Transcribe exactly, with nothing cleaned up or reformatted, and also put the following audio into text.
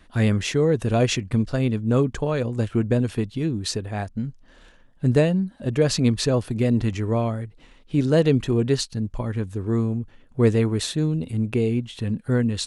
"I am sure that I should complain of no toil that would benefit you," said Hatton. And then, addressing himself again to Gerard, he led him to a distant part of the room, where they were soon engaged in earnest